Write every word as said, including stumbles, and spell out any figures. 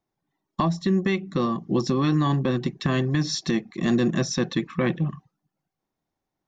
Austin Baker was a well-known Benedictine mystic and an ascetic writer.